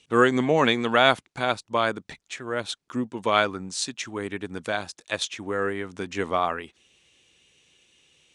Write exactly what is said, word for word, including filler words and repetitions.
During the morning, the raft passed by the picturesque group of islands situated in the vast estuary of the Javari.